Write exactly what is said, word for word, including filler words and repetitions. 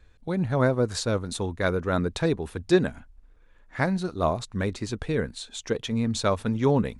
When, however, the servants all gathered round the table for dinner, Hans at last made his appearance, stretching himself and yawning.